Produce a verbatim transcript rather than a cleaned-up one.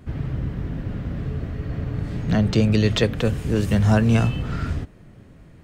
ninety angle retractor used in hernia.